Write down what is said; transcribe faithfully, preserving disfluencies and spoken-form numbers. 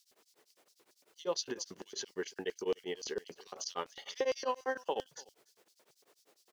He also did some voiceovers for Nickelodeon during Hot Son. Hey Arnold!